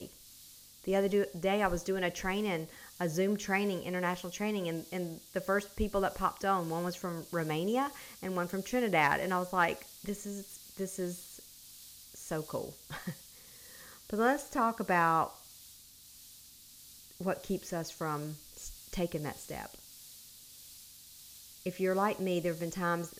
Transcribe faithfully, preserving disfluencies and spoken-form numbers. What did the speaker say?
The other do- day I was doing a training, a Zoom training, international training, and, and the first people that popped on, one was from Romania and one from Trinidad. And I was like, this is, this is so cool. But let's talk about what keeps us from taking that step. If you're like me, there have been times